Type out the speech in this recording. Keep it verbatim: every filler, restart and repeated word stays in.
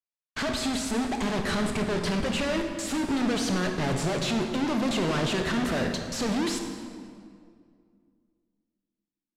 Helps you sleep at a comfortable temperature? Sleep Number smart beds let you individualize your comfort, so you